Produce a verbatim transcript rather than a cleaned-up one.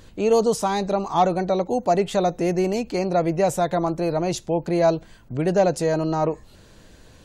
ఈ రోజు సాయంత్రం ఆరు గంటలకు పరీక్షల తేదీని కేంద్ర విద్యాశాఖ మంత్రి రమేష్ పోఖ్రియాల్ విడుదల చేయనున్నారు.